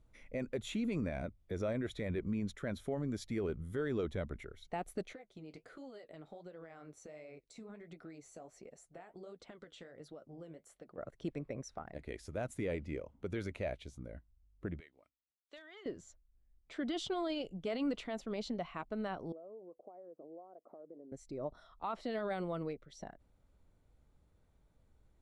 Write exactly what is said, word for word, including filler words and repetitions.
And achieving that, as I understand it, means transforming the steel at very low temperatures. That's the trick. You need to cool it and hold it around, say, two hundred degrees Celsius. That low temperature is what limits the growth, keeping things fine. Okay, so that's the ideal. But there's a catch, isn't there? Pretty big one. There is. Traditionally, getting the transformation to happen that low requires a lot of carbon in the steel, often around one weight percent.